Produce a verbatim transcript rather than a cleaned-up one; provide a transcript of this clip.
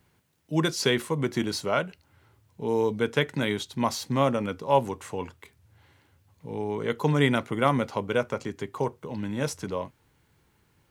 Ordet seifo betyder svärd och betecknar just massmördandet av vårt folk. Och jag kommer innan programmet ha berättat lite kort om min gäst idag.